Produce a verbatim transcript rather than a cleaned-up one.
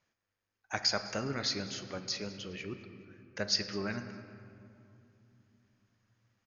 Acceptar donacions, subvencions o ajut, tant si provenen